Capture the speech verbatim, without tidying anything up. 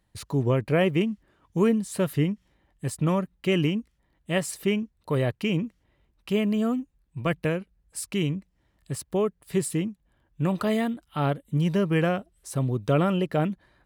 scuba ᱰᱟᱭᱵᱷᱤᱝ, ᱩᱭᱤᱱᱰᱥᱟᱨᱯᱷᱤᱝ, snorkelling, ᱮᱥᱯᱷᱤᱜᱽ ᱠᱟᱭᱟᱠᱤᱝ, ᱠᱮᱱᱳᱭᱤᱝ, butter skiing, sport ᱯᱷᱤᱥᱤᱝ, ᱱᱳᱠᱟᱭᱚᱱ ᱟᱨ ᱧᱤᱫᱟᱹ ᱵᱮᱲᱟ ᱥᱟᱹᱢᱩᱫ ᱫᱟᱲᱟᱱ ᱞᱮᱠᱟᱱ